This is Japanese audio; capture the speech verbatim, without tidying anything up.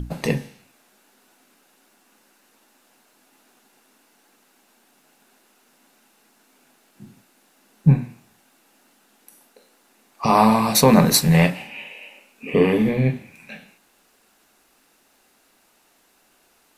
待って。うん。ああ、そうなんですね。へえ。